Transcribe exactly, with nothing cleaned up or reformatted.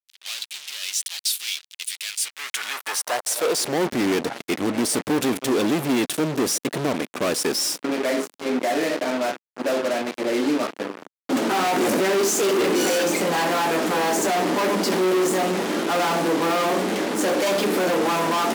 While India is tax-free, if you can support to lift this tax for a small period, it would be supportive to alleviate from this economic crisis. Uh, it's a very sacred place and I know for us, so important to Buddhism around the world. So thank you for the warm welcome.